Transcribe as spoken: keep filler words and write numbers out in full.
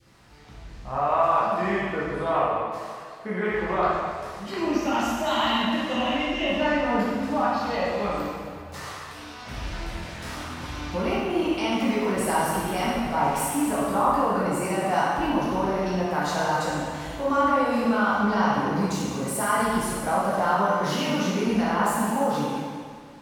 Ah, sì, scusato. Che greco, giusto, stai, tutto la mia dai, non qua c'è. Poletni M T V kolesarski kemp Bikeski za otroke organizirata Primož Doler in Nataša Lačen. Pomagajo jima mladi odlični kolesarji, ki so prav ta tabor že doživeli na lastni koži.